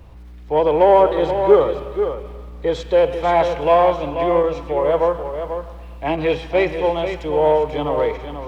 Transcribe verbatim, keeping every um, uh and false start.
For the Lord is good, his steadfast love endures forever, and his faithfulness to all generations.